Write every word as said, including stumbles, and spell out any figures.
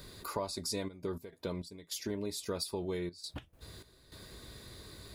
cross-examined their victims in extremely stressful ways.